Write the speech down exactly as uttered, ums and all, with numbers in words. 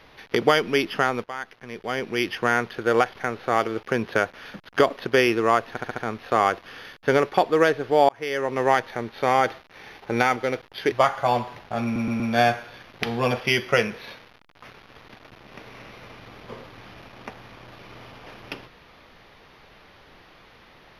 It won't reach around the back, and it won't reach around to the left-hand side of the printer. It's got to be the right-hand side. So I'm going to pop the reservoir here on the right-hand side, and now I'm going to switch back on, and uh, we'll run a few prints.